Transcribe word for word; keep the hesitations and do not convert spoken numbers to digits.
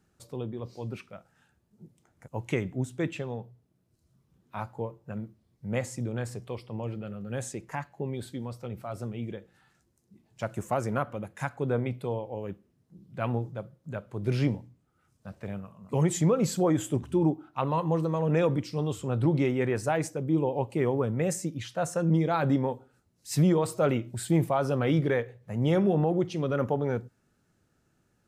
Ostalo je bila podrška. Ok, uspećemo ako nam Messi donese to što može da nam donese i kako mi u svim ostalim fazama igre, čak i u fazi napada, kako da mi to ovaj, damo, da, da podržimo na terenu. Oni su imali svoju strukturu, ali ma, možda malo neobično odnosu na druge, jer je zaista bilo, ok, ovo je Messi i šta sad mi radimo, svi ostali u svim fazama igre, da njemu omogućimo da nam pomogne.